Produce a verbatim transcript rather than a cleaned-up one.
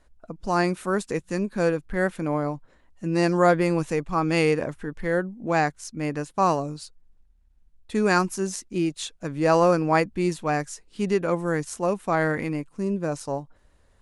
applying first a thin coat of paraffin oil and then rubbing with a pomade of prepared wax made as follows. Two ounces each of yellow and white beeswax heated over a slow fire in a clean vessel,